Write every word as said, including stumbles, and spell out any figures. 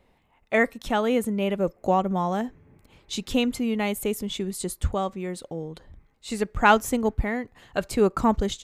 Erica Kelly is a native of Guatemala. She came to the United States when she was just twelve years old. She's a proud single parent of two accomplished